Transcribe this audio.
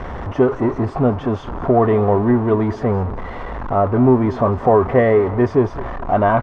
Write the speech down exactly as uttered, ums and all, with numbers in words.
ju it's not just porting or re-releasing uh, the movies on four K. This is an